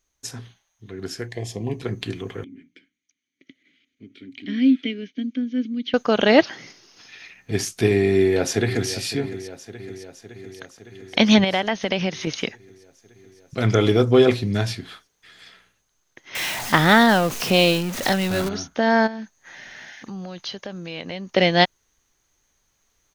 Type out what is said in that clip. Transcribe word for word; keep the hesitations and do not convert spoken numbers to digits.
Regresé a casa muy tranquilo realmente. Muy tranquilo. Ay, ¿te gusta entonces mucho correr? Este, hacer ejercicio. En general, hacer ejercicio. En realidad voy al gimnasio. Ah, ok. A mí me Ajá. gusta mucho también entrenar.